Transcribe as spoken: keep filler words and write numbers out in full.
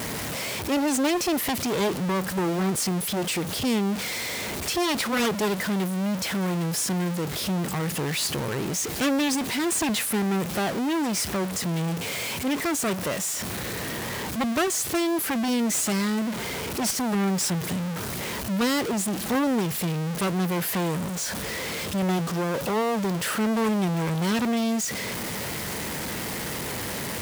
In his nineteen fifty-eight book, The Once and Future King, T H White did a kind of retelling of some of the King Arthur stories. And there's a passage from it that really spoke to me, and it goes like this. The best thing for being sad is to learn something. That is the only thing that never fails. You may grow old and trembling in your anatomies,